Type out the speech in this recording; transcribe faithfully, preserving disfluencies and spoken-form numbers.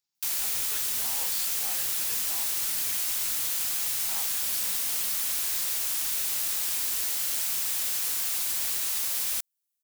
Darüber hinaus fallen für den Bau von Licht-, und Farbhäusern an.